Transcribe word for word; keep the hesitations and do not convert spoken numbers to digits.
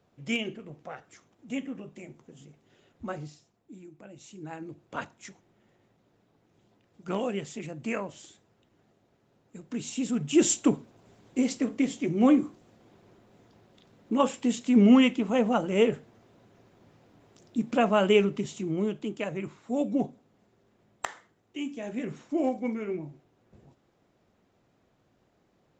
dentro do pátio, dentro do templo, quer dizer, mas iam para ensinar no pátio. Glória seja Deus! Eu preciso disto. Este é o testemunho. Nosso testemunho é que vai valer. E para valer o testemunho tem que haver fogo. Tem que haver fogo, meu irmão.